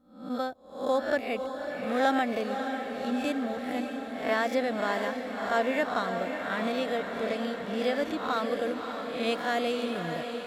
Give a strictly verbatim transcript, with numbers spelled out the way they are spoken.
കൊമ്പ്, copperhead, മുളമണ്ഡലി, Indian മൂർഖൻ, രാജവെമ്പാല, പവിഴപ്പാമ്പ്, അണലികൾ തുടങ്ങി നിരവധി പാമ്പുകളും മേഘാലയയിലുണ്ട്.